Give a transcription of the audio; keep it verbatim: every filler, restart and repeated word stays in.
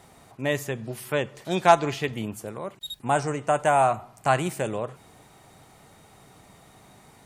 mese, bufet în cadrul ședințelor. Majoritatea tarifelor